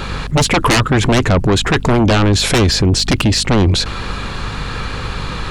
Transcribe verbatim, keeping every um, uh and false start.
Mister Crocker's makeup was trickling down his face in sticky streams.